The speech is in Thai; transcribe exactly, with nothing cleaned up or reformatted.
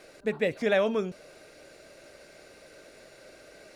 เบ็ดเบ็ดคืออะไรวะมึง